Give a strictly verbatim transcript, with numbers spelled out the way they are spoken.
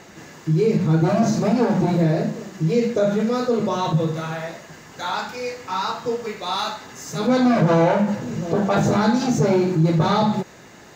ये हदीस नहीं होती है, ये तर्जुमातुल बाब होता है, ताकि आपको कोई बात समझ में हो तो आसानी से ये बाब